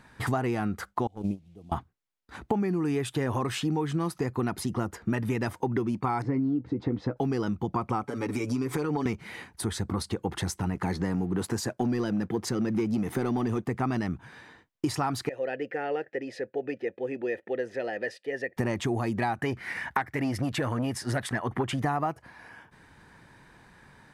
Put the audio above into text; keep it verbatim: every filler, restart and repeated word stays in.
variant koho mít doma. Pominuli ještě horší možnost, jako například medvěda v období páření, přičemž se omylem popatláte medvědími feromony, což se prostě občas stane každému. Kdo jste se omylem nepotřel medvědími feromony, hoďte kamenem. Islámského radikála, který se po bytě pohybuje v podezřelé vestě, ze které čouhají dráty a který z ničeho nic začne odpočítávat.